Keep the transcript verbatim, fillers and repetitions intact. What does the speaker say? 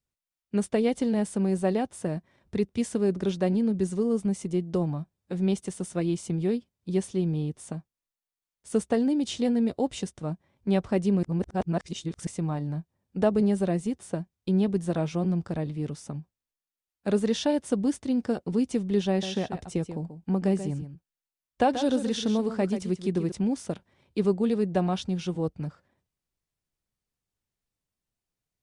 Настоятельная самоизоляция предписывает гражданину безвылазно сидеть дома, вместе со своей семьей, если имеется. С остальными членами общества необходимо максимально, дабы не заразиться и не быть зараженным коронавирусом. Разрешается быстренько выйти в ближайшую аптеку, магазин. Также разрешено выходить выкидывать мусор и выгуливать домашних животных,